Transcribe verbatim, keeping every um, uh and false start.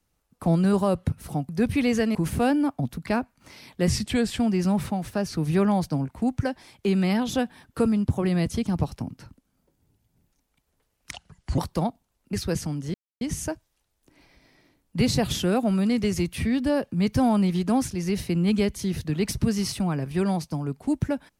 qu'en Europe, depuis les années francophones, en tout cas, la situation des enfants face aux violences dans le couple émerge comme une problématique importante. Pourtant, les soixante-dix, des chercheurs ont mené des études mettant en évidence les effets négatifs de l'exposition à la violence dans le couple